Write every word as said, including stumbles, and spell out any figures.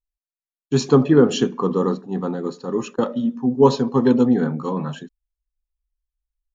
"Przystąpiłem szybko do rozgniewanego staruszka i półgłosem powiadomiłem go o naszych